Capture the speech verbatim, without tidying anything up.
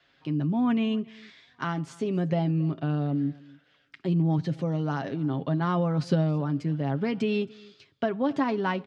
in the morning and simmer them um, in water for a you know an hour or so until they're ready. But what I like